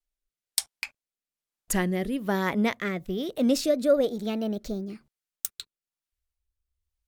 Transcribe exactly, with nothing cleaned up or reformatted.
Tana River na Athi nĩcio njũĩ iria nene Kenya.